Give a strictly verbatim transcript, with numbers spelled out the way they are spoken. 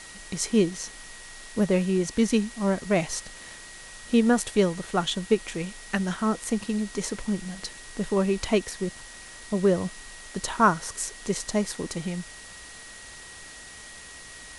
is his, whether he is busy or at rest. He must feel the flush of victory and the heart-sinking of disappointment before he takes with a will the tasks distasteful to him.